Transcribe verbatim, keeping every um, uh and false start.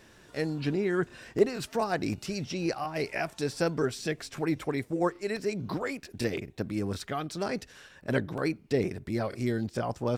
Engineer. It is Friday, T G I F, December sixth, twenty twenty-four. It is a great day to be a Wisconsinite and a great day to be out here in Southwest